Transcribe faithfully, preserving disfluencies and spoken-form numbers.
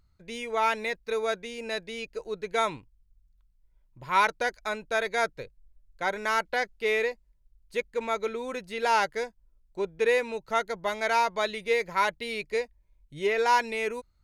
नदी वा नेत्रवती नदीक उद्गम भारतक अन्तर्गत कर्नाटक केर चिक्कमगलुरु जिलाक कुद्रेमुखक बङ्गराबलिगे घाटीक येलानेरू